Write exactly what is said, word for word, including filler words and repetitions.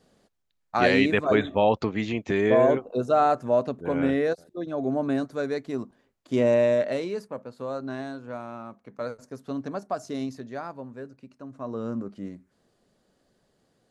E aí Aí vai, depois volta o vídeo inteiro. volta, exato, volta pro É. começo, em algum momento vai ver aquilo. Que é, é isso, pra pessoa, né, já. Porque parece que as pessoas não têm mais paciência de, ah, vamos ver do que que estão falando aqui.